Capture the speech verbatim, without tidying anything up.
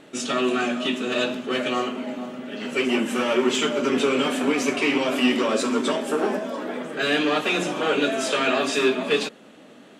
Starting now, keep the head, working on it. I think you've uh, restricted them to enough. Where's the key lie for you guys on the top four? Um, well, I think it's important at the start, obviously the pitch